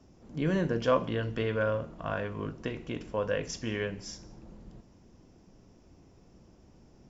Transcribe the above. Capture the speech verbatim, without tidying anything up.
Even if the job didn't pay well, I would take it for the experience.